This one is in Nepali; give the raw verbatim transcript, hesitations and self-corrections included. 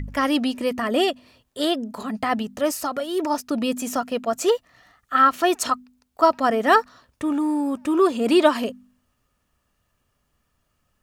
तरकारी विक्रेताले एक घन्टाभित्रै सबै वस्तु बेचिसकेपछि आफै छक्क परेर टुलुटुलु हेरिरहे।